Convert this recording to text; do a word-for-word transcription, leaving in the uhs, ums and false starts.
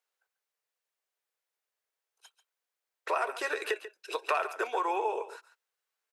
Claro que, ele, que ele, claro que demorou